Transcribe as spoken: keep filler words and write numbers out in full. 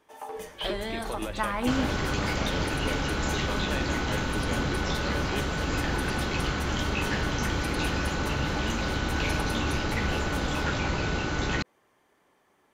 เออขอบใจ